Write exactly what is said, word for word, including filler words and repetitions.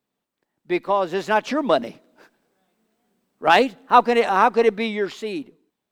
Because it's not your money. Right? How can it, how could it be your seed?